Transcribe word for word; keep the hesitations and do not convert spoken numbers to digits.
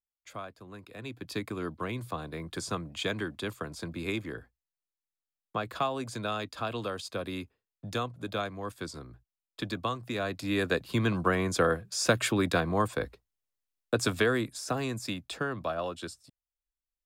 Try to link any particular brain finding to some gender difference in behavior. My colleagues and I titled our study, Dump the Dimorphism, to debunk the idea that human brains are sexually dimorphic. That's a very science-y term biologists use.